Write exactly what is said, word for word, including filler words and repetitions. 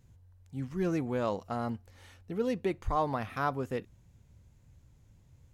You really will. Um, the really big problem I have with it